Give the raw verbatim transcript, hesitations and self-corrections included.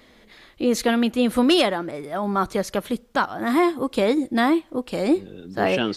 Ska de inte informera mig om att jag ska flytta? Nej, okej, okay, nej, okej. Okay. Det känns